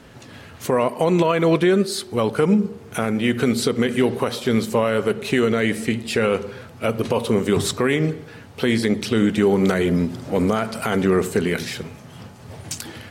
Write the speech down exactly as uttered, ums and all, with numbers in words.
For our online audience, welcome, and you can submit your questions via the Q and A feature at the bottom of your screen. Please include your name on that and your affiliation.